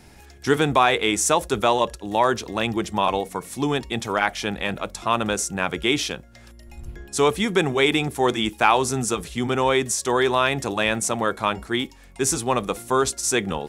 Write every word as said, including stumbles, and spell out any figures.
Driven by a self-developed large language model for fluent interaction and autonomous navigation. So if you've been waiting for the thousands of humanoids storyline to land somewhere concrete, this is one of the first signals.